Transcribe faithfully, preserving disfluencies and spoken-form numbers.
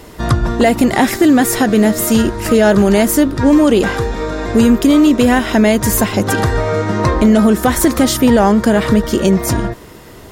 لكن أخذ المسحة بنفسي خيار مناسب ومريح ويمكنني بها حماية صحتي. إنه الفحص الكشفي لعنق رحمك أنت.